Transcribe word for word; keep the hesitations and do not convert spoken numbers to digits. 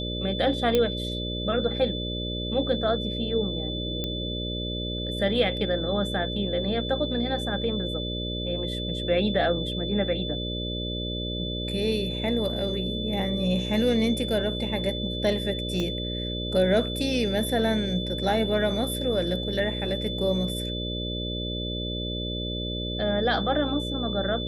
ما يتقالش عليه وحش، برضه حلو. ممكن تقضي فيه يوم يعني سريع كده، اللي هو ساعتين، لان هي بتاخد من هنا ساعتين بالظبط. هي مش مش بعيدة او مش مدينة بعيدة. اوكي، حلو قوي. يعني حلو ان انتي جربتي حاجات مختلفة كتير. جربتي مثلا تطلعي برا مصر ولا كل رحلاتك جوا مصر؟ آه لا، بره مصر ما جربتش.